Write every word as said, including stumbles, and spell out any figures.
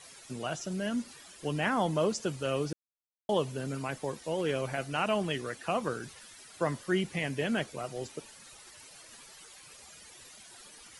lessen them. Well, now most of those, all of them in my portfolio have not only recovered from pre-pandemic levels, but